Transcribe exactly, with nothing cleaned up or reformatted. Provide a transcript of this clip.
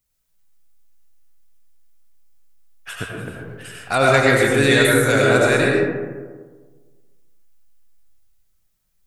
Ah, o sea que si te llegaste a ver la serie.